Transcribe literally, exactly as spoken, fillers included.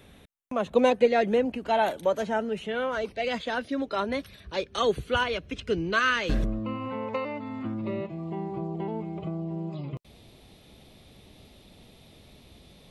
Mas como é aquele áudio mesmo que o cara bota a chave no chão, aí pega a chave e filma o carro, né? Aí, oh, fly, a pitch good night.